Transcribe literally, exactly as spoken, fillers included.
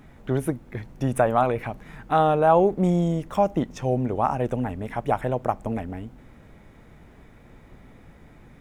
รู้สึกดีใจมากเลยครับแล้วมีข้อติชมหรือว่าอะไรตรงไหนไหมครับอยากให้เราปรับตรงไหนไหม